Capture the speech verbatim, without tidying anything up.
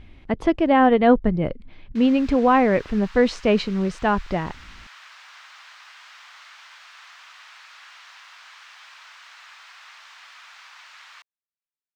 I took it out and opened it, meaning to wire it from the first station we stopped at.